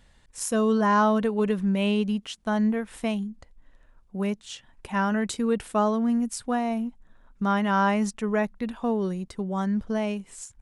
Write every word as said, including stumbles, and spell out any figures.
so loud it would have made each thunder faint, which, counter to it following its way, mine eyes directed wholly to one place.